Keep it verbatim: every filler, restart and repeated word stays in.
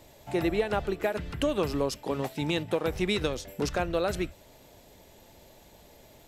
que debían aplicar todos los conocimientos recibidos, buscando las victorias